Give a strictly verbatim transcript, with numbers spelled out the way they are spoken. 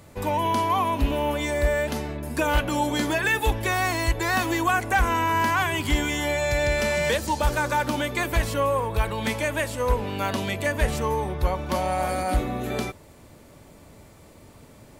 Como ye, gado we will evoke de we watai kiwe. Befu baka gado me ke fesho, gado me ke fesho, gado me ke fesho, papa.